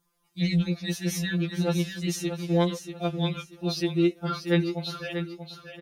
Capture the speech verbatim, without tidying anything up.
Il est donc nécessaire de clarifier ces points avant de procéder à un tel transfert.